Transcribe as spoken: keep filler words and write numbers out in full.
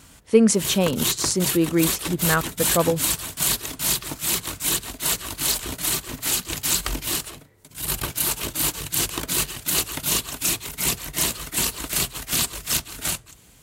Things have changed since we agreed to keep him out of the trouble.